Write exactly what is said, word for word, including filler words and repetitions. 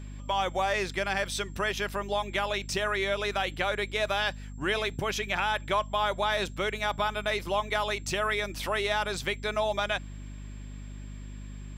My way is going to have some pressure from Long Gully Terry early. They go together, really pushing hard. Got My Way is booting up underneath Long Gully Terry, and three out is Victor Norman.